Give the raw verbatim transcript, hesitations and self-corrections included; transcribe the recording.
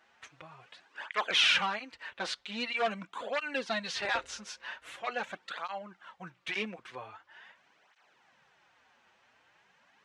Offenbart. Doch es scheint, dass Gideon im Grunde seines Herzens voller Vertrauen und Demut war.